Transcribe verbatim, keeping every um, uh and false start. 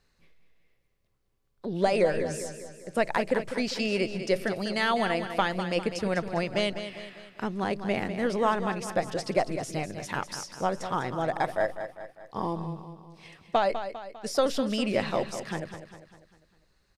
layers. It's like I could appreciate it differently now when I finally make it to an appointment. I'm like, man, there's a lot of money spent just to get me to stand in this house. A lot of time, a lot of effort. Um, but the social media helps kind of